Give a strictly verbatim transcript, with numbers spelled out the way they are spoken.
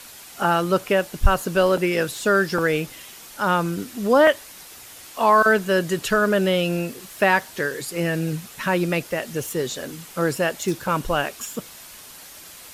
uh, look at the possibility of surgery. Um, what are the determining factors in how you make that decision, or is that too complex?